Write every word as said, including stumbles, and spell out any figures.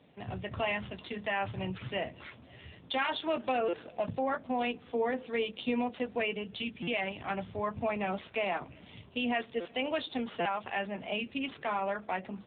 of the class of two thousand six. Joshua boasts a four point four three cumulative weighted G P A on a four point oh scale. He has distinguished himself as an A P scholar by completing